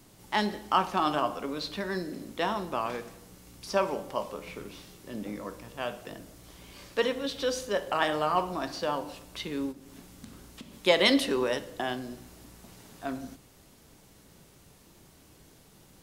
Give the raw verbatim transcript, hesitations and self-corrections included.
And I found out that it was turned down by several publishers in New York. It had been. But it was just that I allowed myself to get into it and, and